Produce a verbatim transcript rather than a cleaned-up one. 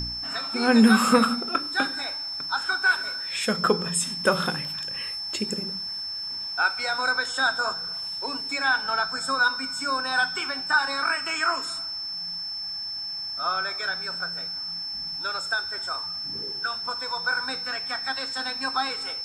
Oh no. Sciocco basito. Ci credo. Abbiamo rovesciato un tiranno la cui sola ambizione era diventare il re dei Rus. Oleg era mio fratello. Nonostante ciò, non potevo permettere che accadesse nel mio paese.